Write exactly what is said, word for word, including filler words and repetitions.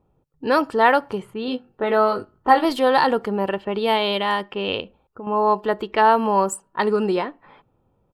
No, claro que sí, pero tal vez yo a lo que me refería era que, como platicábamos algún día,